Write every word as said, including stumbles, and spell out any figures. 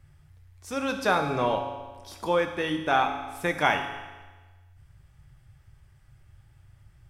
つるちゃんの聞こえていた世界。